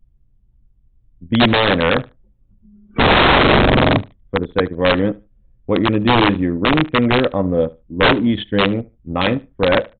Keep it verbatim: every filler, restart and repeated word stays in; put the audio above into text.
B minor, for the sake of argument, what you're going to do is your ring finger on the low E string, ninth fret,